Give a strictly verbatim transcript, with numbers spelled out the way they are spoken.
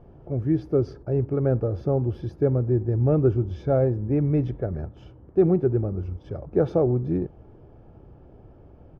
com vistas à implementação do sistema de demandas judiciais de medicamentos. Tem muita demanda judicial, que a saúde